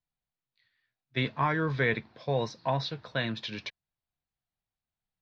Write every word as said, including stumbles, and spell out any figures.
The Ayurvedic pulse also claims to determine